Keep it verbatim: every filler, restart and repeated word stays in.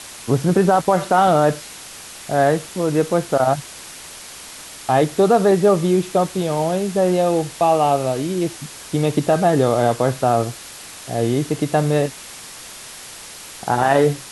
Você não precisava postar antes. É, você podia postar. Aí toda vez eu via os campeões, aí eu falava, ih, esse time aqui tá melhor. Aí eu apostava. Aí esse aqui tá me... Aí